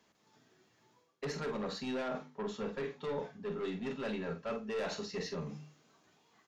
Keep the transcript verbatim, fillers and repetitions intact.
Es reconocida por su efecto de prohibir la libertad de asociación.